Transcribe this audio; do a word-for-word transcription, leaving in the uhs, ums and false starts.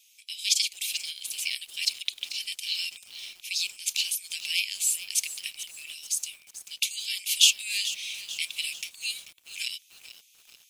auch richtig gut finde, ist, dass sie eine breite Produktpalette haben, für jeden das Passende dabei ist. Es gibt einmal Öle aus dem naturreinen Fischöl, entweder pur oder auch